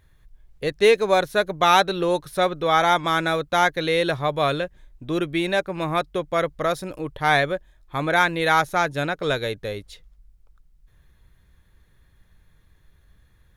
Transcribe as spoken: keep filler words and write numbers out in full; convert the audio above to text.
एतेक वर्षक बाद लोकसभ द्वारा मानवताक लेल हबल दूरबीनक महत्व पर प्रश्न उठाएब हमरा निराशाजनक लगैत अछि।